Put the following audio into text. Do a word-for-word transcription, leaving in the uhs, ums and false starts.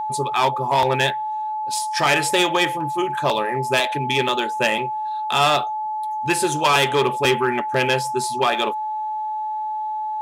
of alcohol in it. Try to stay away from food colorings. That can be another thing. Uh, this is why I go to Flavoring Apprentice. This is why I go to